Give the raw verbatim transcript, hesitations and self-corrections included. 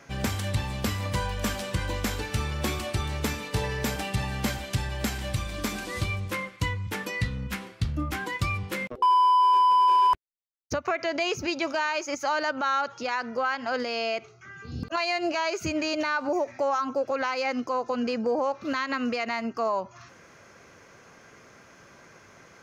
So for today's video guys, is all about Yaguan ulit. Ngayon guys, hindi na buhok ko ang kukulayan ko, kundi buhok na ng biyanan ko.